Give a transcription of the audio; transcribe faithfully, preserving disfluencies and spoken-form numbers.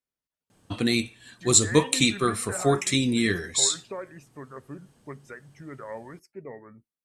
Company was a bookkeeper for fourteen years.